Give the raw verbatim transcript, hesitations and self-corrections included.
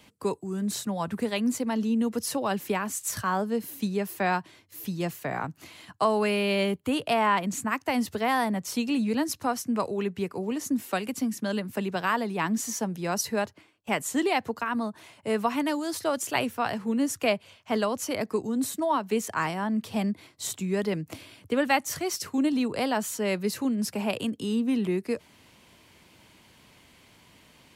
gå uden snor. Du kan ringe til mig lige nu på tooghalvfjerds tredive fireogfyrre fireogfyrre. Og øh, det er en snak, der er inspireret af en artikel i Jyllandsposten, hvor Ole Birk Olesen, folketingsmedlem for Liberal Alliance, som vi også hørte her tidligere i programmet, øh, hvor han er ude at slå et slag for, at hunde skal have lov til at gå uden snor, hvis ejeren kan styre dem. Det vil være et trist hundeliv ellers, øh, hvis hunden skal have en evig lykke.